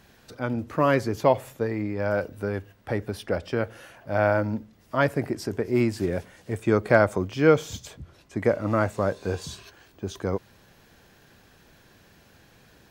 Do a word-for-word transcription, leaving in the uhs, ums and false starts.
and prise it off the, uh, the paper stretcher. Um, I think it's a bit easier if you're careful just to get a knife like this, just go